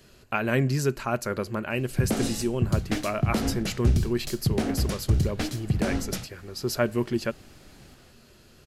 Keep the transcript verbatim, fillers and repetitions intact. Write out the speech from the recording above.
Allein diese Tatsache, dass man eine feste Vision hat, die bei achtzehn Stunden durchgezogen ist, sowas wird, glaube ich, nie wieder existieren. Es ist halt wirklich